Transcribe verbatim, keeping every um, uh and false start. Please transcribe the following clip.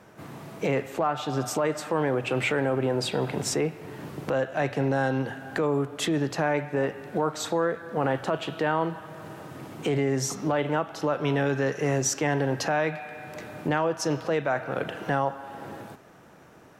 It flashes its lights for me, which I'm sure nobody in this room can see. But I can then go to the tag that works for it. When I touch it down, it is lighting up to let me know that it has scanned in a tag. Now it's in playback mode. Now,